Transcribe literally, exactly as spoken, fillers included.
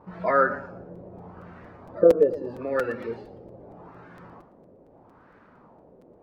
our purpose is more than just